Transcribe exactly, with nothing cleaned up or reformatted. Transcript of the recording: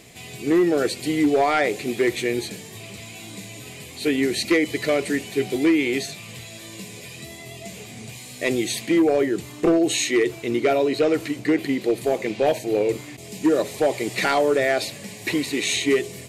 numerous D U I convictions. So you escape the country to Belize and you spew all your bullshit, and you got all these other pe good people fucking buffaloed. You're a fucking coward ass piece of shit.